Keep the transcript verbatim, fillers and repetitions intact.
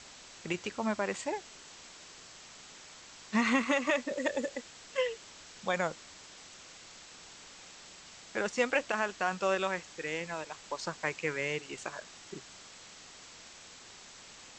Crítico me parece. Bueno, pero siempre estás al tanto de los estrenos, de las cosas que hay que ver y esas.